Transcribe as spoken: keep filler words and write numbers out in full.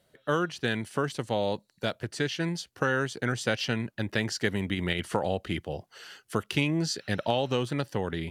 Urge then, first of all, that petitions, prayers, intercession, and thanksgiving be made for all people, for kings and all those in authority,